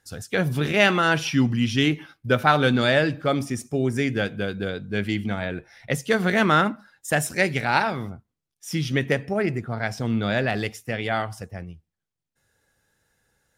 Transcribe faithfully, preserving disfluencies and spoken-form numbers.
Est-ce que vraiment je suis obligé de faire le Noël comme c'est supposé de, de, de, de vivre Noël? Est-ce que vraiment ça serait grave si je ne mettais pas les décorations de Noël à l'extérieur cette année?